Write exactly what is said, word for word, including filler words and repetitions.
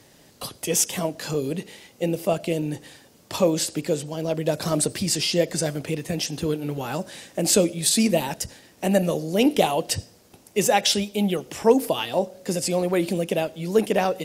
discount code in the fucking post because wine library dot com is a piece of shit because I haven't paid attention to it in a while. And so you see that, and then the link out is actually in your profile because that's the only way you can link it out. You link it out,